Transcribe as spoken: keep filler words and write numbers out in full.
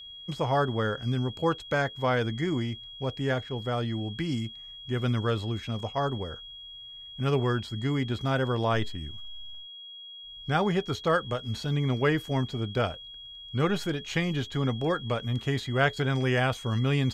the hardware and then reports back via the G U I what the actual value will be given the resolution of the hardware. In other words, the G U I does not ever lie to you. Now we hit the start button, sending the waveform to the D U T. Notice that it changes to an abort button in case you accidentally ask for a million